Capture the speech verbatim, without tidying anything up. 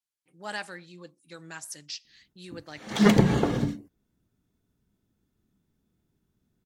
whatever you would, your message you would like to share.